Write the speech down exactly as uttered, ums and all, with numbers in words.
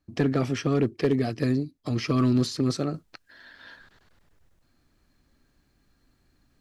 بترجع في شهر بترجع تاني او شهر ونص مثلا.